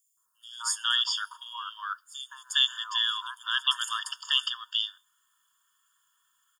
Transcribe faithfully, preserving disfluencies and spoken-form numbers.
is nice or cool or, or thing to do. I think would like to think it would be